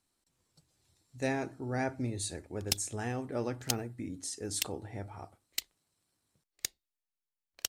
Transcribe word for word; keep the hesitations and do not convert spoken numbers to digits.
That rap music with its loud electronic beats is called hip hop.